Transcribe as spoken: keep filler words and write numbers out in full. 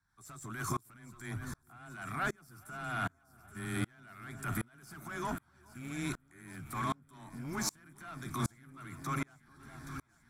Los azulejos frente a las Rayas, está eh, ya en la recta final ese juego y eh, Toronto muy cerca de conseguir una victoria